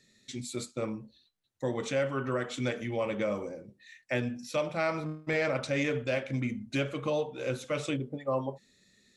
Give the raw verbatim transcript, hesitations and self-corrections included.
system for whichever direction that you want to go in. And sometimes, man, I tell you, that can be difficult, especially depending on what